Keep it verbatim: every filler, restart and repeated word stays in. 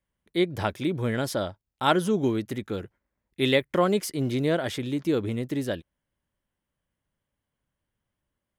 एक धाकली भयण आसा, आरजू गोवित्रीकर, इलॅक्ट्रॉनिक्स इंजिनियर आशिल्ली ती अभिनेत्री जाली.